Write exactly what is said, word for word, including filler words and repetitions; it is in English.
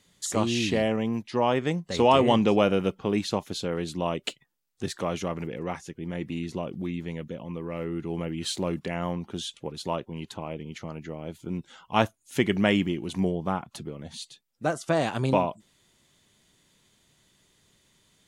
discuss See, sharing driving. So did. I wonder whether the police officer is like, this guy's driving a bit erratically. Maybe he's like weaving a bit on the road, or maybe he's slowed down because what it's like when you're tired and you're trying to drive. And I figured maybe it was more that, to be honest. That's fair. I mean, but